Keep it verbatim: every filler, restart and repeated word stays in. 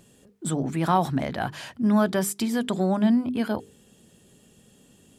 So wie Rauchmelder, nur dass diese Drohnen ihre